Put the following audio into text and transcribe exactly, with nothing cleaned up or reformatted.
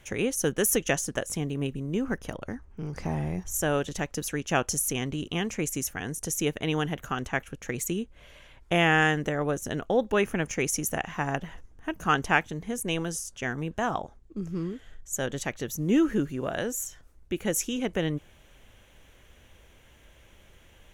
tree. So this suggested that Sandy maybe knew her killer. Okay. So detectives reach out to Sandy and Tracy's friends to see if anyone had contact with Tracy. And there was an old boyfriend of Tracy's that had had contact, and his name was Jeremy Bell. Mm-hmm. So detectives knew who he was because he had been in